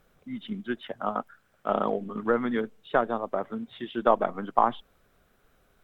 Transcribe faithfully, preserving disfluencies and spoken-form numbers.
疫情之前啊，呃，我们 revenue 下降了百分之七十到百分之八十。